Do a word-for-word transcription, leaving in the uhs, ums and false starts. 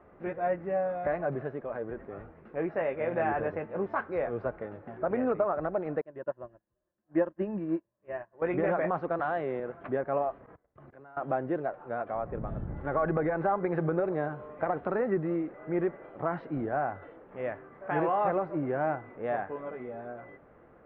hybrid aja. Kayaknya nggak bisa sih kalau hybrid ya. Nggak bisa ya, kayak ya, udah ada set rusak ya. Rusak kayaknya. Ya, tapi ya, ini lo tau nggak kenapa nih intake-nya di atas banget? Biar tinggi. Ya. Biar nggak kemasukan air. Biar kalau kena banjir nggak nggak khawatir banget. Nah kalau di bagian samping sebenarnya karakternya jadi mirip Rush iya. Iya. Mirip Veloz iya. Iya. iya.